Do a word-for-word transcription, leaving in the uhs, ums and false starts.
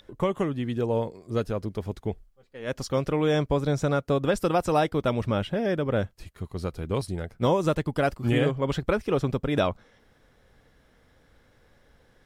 Koľko ľudí videlo zatiaľ túto fotku? Počkaj, ja to skontrolujem, pozriem sa na to. dvestodvadsať lajkov tam už máš, hej, dobre. Ty koko, za to je dosť inak. No, za takú krátku chvíľu, lebo však pred chvíľou som to pridal.